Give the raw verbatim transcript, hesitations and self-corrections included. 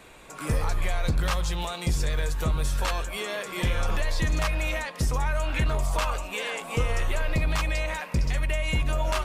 Yeah, I got a girl, G-Money say that's dumb as fuck, yeah, yeah. But that shit make me happy, so I don't get no fuck, yeah, yeah. Young nigga making it happy.